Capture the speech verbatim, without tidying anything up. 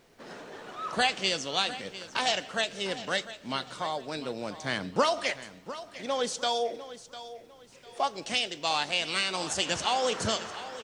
Crackheads are like that. I had a crackhead break my car window one time. Broke it. You know what he stole? Fucking candy bar I had lying on the seat. That's all he took.